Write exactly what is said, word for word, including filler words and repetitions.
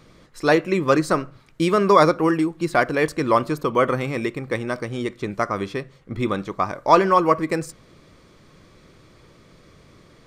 Slightly worrisome, even though as a told you कि satellites के launches तो बढ़ रहे हैं, लेकिन कहीं ना कहीं एक चिंता का विषय भी बन चुका है। All in all what we can